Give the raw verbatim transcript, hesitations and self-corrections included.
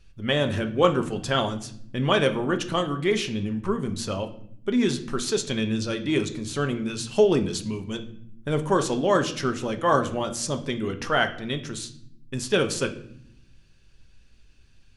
The man had wonderful talents and might have a rich congregation and improve himself, but he is persistent in his ideas concerning this holiness movement. And of course, a large church like ours wants something to attract and interest instead of such